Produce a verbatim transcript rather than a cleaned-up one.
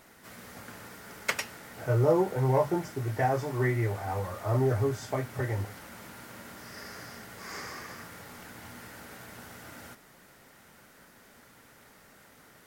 Hello and welcome to the Bedazzled Radio Hour. I'm your host, Spike Priggin.